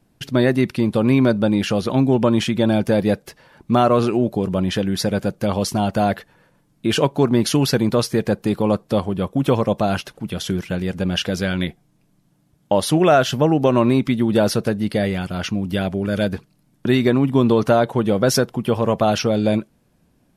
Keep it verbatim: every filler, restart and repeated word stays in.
mely egyébként a németben és az angolban is igen elterjedt, már az ókorban is előszeretettel használták, és akkor még szó szerint azt értették alatta, hogy a kutyaharapást kutyaszőrrel érdemes kezelni. A szólás valóban a népi gyógyászat egyik eljárásmódjából ered. Régen úgy gondolták, hogy a veszett kutya harapása ellen